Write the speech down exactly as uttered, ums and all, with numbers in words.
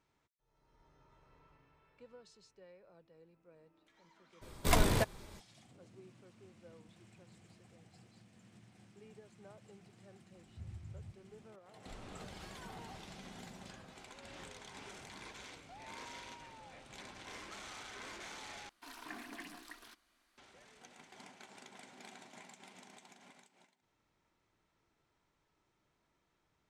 Give us this day our daily bread, and forgive us as we forgive those who trespass against us. Lead us not into temptation, but deliver us.